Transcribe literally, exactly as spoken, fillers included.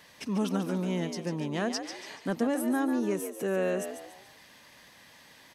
Można wymieniać i wymieniać. Natomiast z nami jest